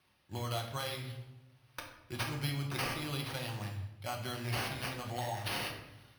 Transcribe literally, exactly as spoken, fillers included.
Lord, I pray that you'll be with the Seeley family, God, during this season of loss.